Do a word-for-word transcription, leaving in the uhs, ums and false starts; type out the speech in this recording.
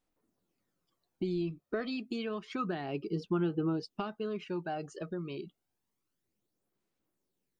The Bertie Beetle show bag is one of the most popular show bags ever made.